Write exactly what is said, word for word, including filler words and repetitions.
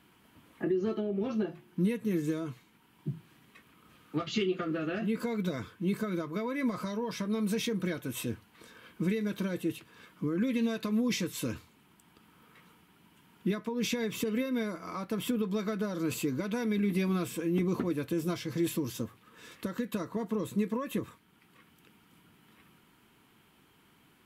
А без этого можно? Нет, нельзя. Вообще никогда, да? Никогда, никогда. Говорим о хорошем, нам зачем прятаться? Время тратить. Люди на этом учатся. Я получаю все время отовсюду благодарности. Годами люди у нас не выходят из наших ресурсов. Так и так, вопрос, не против?